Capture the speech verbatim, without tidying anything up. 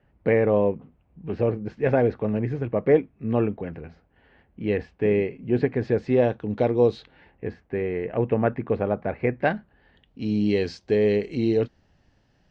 pero pues ya sabes, cuando inicias el papel no lo encuentras. Y este, yo sé que se hacía con cargos este automáticos a la tarjeta y este y